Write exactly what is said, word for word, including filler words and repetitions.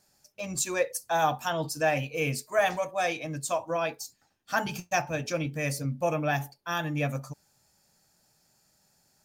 into it. Our panel today is Graham Rodway in the top right, handicapper Johnny Pearson bottom left, and in the other corner